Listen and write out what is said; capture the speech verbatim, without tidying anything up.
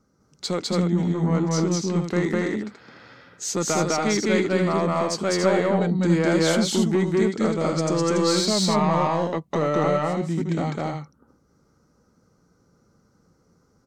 tolv juni, hvor altid er slået bagvalt. Så der, så der er sket rigtig meget på tre år, men det er, er super vigtigt, og der er stadig så meget at gøre, fordi der